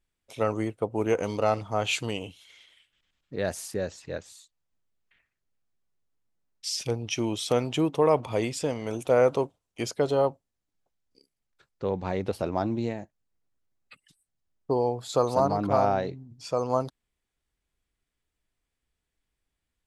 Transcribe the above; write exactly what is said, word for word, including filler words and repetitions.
रणवीर कपूर या Imran Hashmi? Yes yes yes. Sanju Sanju थोड़ा भाई से मिलता है, तो इसका जवाब तो भाई तो सलमान भी है। तो सलमान सलमान खान। भाई। सलमान